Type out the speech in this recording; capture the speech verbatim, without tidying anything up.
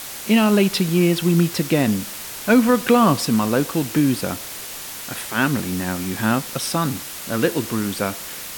In our later years we meet again, over a glass in my local boozer. A family now you have, a son, a little bruiser,